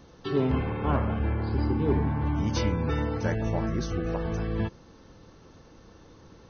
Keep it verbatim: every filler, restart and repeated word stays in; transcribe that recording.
千二百四十六，疫情在快速发展。